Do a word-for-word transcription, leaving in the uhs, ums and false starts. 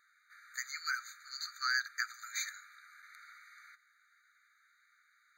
then you would have falsified evolution.